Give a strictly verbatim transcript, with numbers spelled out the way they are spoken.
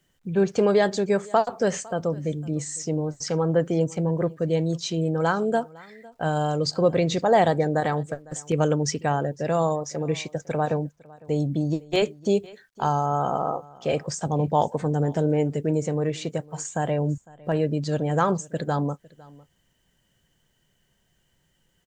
L'ultimo viaggio che ho fatto è stato bellissimo. Siamo andati insieme a un gruppo di amici in Olanda. Eh, lo scopo principale era di andare a un festival musicale, però siamo riusciti a trovare un- dei biglietti, eh, che costavano poco fondamentalmente, quindi siamo riusciti a passare un paio di giorni ad Amsterdam.